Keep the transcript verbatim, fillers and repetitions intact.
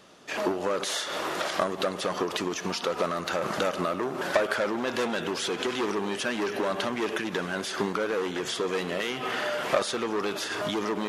ուղղված անվտանգության խորհրդի ոչ մշտական անդամ դառնալու պայքարում է դեմ է դուրս եկել Եվրոմիության երկու անդամ երկրի դեմ, հենց Հունգարիայի եւ Սլովենիայի, ասելով, որ այդ Եվրոմիության